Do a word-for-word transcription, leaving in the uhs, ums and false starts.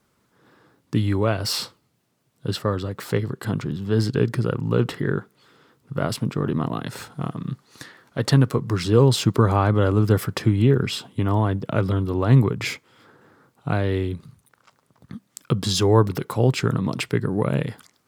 the U S as far as like favorite countries visited, because I've lived here the vast majority of my life. Um, I tend to put Brazil super high, but I lived there for two years. You know, I, I learned the language. I absorbed the culture in a much bigger way.